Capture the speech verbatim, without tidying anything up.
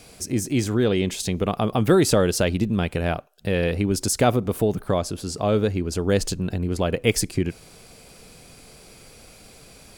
is is really interesting. But I'm, I'm very sorry to say he didn't make it out. Uh, he was discovered before the crisis was over. He was arrested and, and he was later executed.